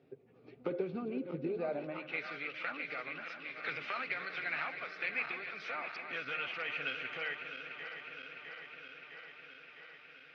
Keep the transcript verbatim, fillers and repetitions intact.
But there's no need to do that in many cases with friendly governments, because the friendly governments are going to help us. They may do it themselves. The administration has declared